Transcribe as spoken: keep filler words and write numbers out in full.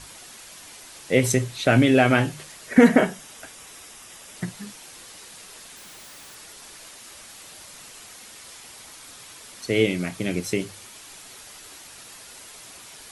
Ese, Lamine Yamal. Sí, me imagino que sí.